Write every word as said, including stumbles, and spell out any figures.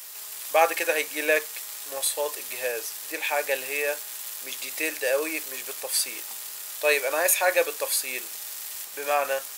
بعد كده هيجيلك مواصفات الجهاز. دي الحاجة اللي هي مش ديتيلد قوي، مش بالتفصيل. طيب انا عايز حاجة بالتفصيل، بمعنى